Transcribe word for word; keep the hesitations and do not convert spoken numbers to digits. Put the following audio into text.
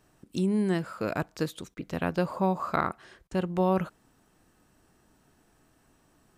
innych artystów, Petera de Hocha, Ter Borch.